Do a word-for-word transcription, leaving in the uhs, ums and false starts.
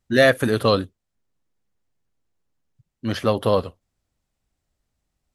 لاعب في الإيطالي. مش لوتارو.